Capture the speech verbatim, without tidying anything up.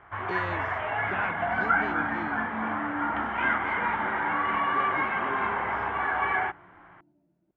is God giving you what his word is.